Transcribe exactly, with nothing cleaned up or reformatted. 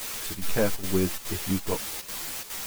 to be careful with if you've got